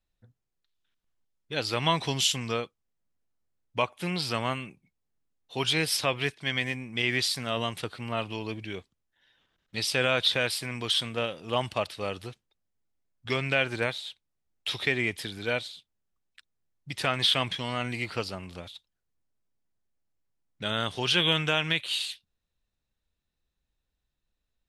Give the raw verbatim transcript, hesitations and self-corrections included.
Ya zaman konusunda baktığımız zaman hocaya sabretmemenin meyvesini alan takımlar da olabiliyor. Mesela Chelsea'nin başında Lampard vardı. Gönderdiler. Tuchel'i getirdiler. Bir tane Şampiyonlar Ligi kazandılar. Yani hoca göndermek